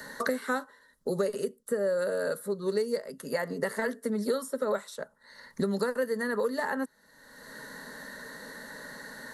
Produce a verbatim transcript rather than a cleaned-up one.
وقحة وبقيت آه، فضولية، يعني دخلت مليون صفة وحشة لمجرد ان انا بقول لا انا